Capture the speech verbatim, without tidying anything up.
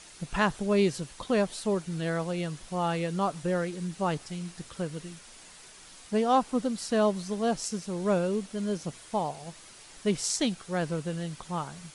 The pathways of cliffs ordinarily imply a not very inviting declivity. They offer themselves less as a road than as a fall. They sink rather than incline.